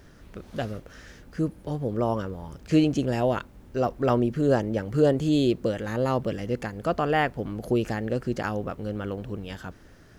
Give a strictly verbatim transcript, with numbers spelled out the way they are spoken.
แต่แบบคือพอผมลองอ่ะหมอคือจริงๆแล้วอ่ะเราเรามีเพื่อนอย่างเพื่อนที่เปิดร้านเหล้าเปิดอะไรด้วยกันก็ตอนแรกผมคุยกันก็คือจะเอาแบบเงินมาลงทุนเงี้ยครับ